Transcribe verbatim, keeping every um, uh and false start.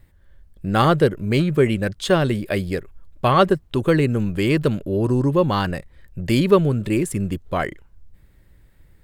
நாதர் மெய்வழி நற்சாலை ஐயர் பாதத் துகளெனும் வேதம் ஓருருவமான தெய்வமொன்றே சிந்திப்பாள்